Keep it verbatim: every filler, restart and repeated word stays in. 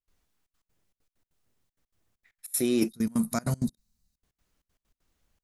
Sí, estuvimos en paro un